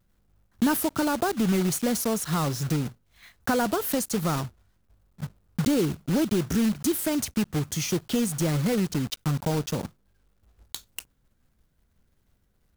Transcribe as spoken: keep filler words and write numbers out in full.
Na for Calabar the Mary Slessor's house day. Calabar Festival day where they bring different people to showcase their heritage and culture.